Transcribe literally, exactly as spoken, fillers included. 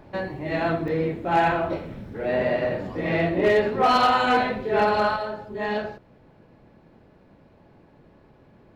and him be found, dressed in his righteousness.